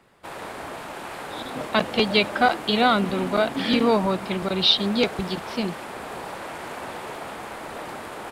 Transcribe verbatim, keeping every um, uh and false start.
ategeka irandurwa ry'ihohoterwa rishingiye ku gitsina